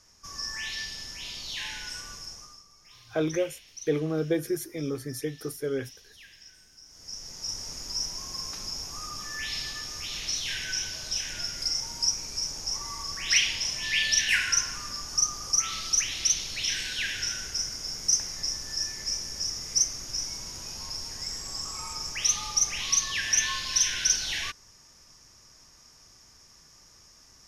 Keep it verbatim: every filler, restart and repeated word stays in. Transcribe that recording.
algas y algunas veces en los insectos terrestres.